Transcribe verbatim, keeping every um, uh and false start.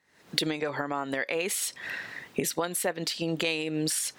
Domingo Germán, their ace. He's won seventeen games.